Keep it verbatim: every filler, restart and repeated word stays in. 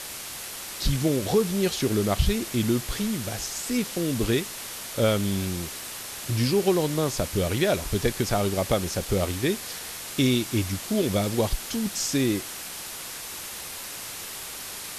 qui vont revenir sur le marché et le prix va s'effondrer euh, du jour au lendemain. Ça peut arriver, alors peut-être que ça n'arrivera pas, mais ça peut arriver. Et, et du coup, on va avoir toutes ces